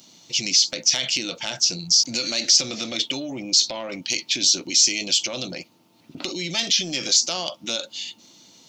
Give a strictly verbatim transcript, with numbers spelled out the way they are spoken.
making these spectacular patterns that make some of the most awe-inspiring pictures that we see in astronomy. But we mentioned near the start that